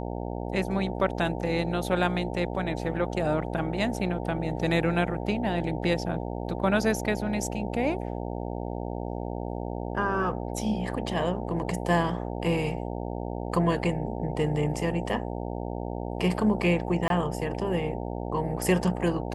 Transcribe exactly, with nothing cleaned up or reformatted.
Es muy importante no solamente ponerse bloqueador también, sino también tener una rutina de limpieza. ¿Tú conoces qué es un skincare? Ah, sí, he escuchado como que está eh, como que en, en tendencia ahorita, que es como que el cuidado, ¿cierto? De con ciertos productos.